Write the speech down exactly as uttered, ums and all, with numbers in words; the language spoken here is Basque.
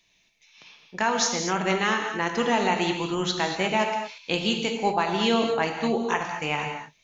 Gauzen ordena naturalari buruz galderak egiteko balio baitu artean.